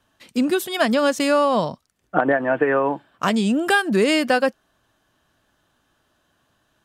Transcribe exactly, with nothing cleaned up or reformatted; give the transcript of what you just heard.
임 교수님 안녕하세요. 아, 네, 안녕하세요. 아니 인간 뇌에다가